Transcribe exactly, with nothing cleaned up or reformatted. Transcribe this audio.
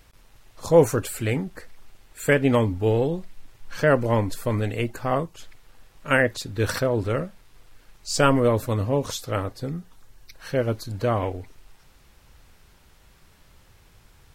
Govert Flink, Ferdinand Bol, Gerbrand van den Eekhout, Aart de Gelder, Samuel van Hoogstraten, Gerrit Douw.